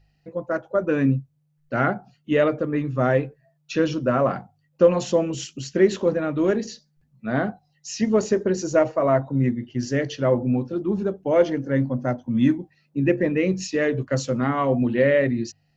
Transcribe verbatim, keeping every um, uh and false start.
em contato com a Dani, tá? E ela também vai te ajudar lá. Então, nós somos os três coordenadores, né? Se você precisar falar comigo e quiser tirar alguma outra dúvida, pode entrar em contato comigo, independente se é educacional, mulheres,